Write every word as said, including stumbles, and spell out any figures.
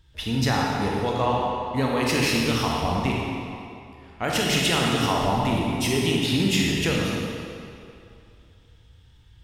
评价也颇高，认为这是一个好皇帝。而正是这样一个好皇帝，决定停止政府。